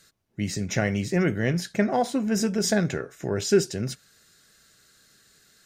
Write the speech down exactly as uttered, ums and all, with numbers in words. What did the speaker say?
Recent Chinese immigrants can also visit the center for assistance